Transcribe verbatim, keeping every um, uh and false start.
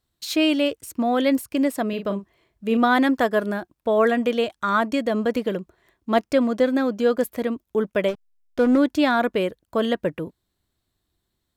റഷ്യയിലെ സ്മോലെൻസ്കിന് സമീപം വിമാനം തകർന്ന് പോളണ്ടിലെ ആദ്യ ദമ്പതികളും മറ്റ് മുതിർന്ന ഉദ്യോഗസ്ഥരും ഉൾപ്പെടെ തൊണ്ണൂറ്റിയാറ് പേർ കൊല്ലപ്പെട്ടു.